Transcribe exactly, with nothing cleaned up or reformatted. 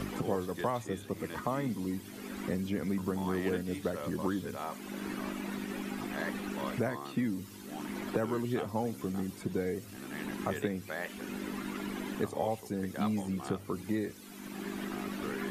part of the process, but to kindly and gently bring your awareness back to your breathing. That cue, that really hit home for me today. I think it's often easy to forget